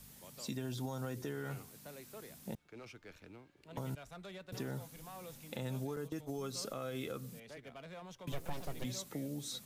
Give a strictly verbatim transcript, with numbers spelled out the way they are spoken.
See, there's one right there. And, there. And what I did was I uh, these spools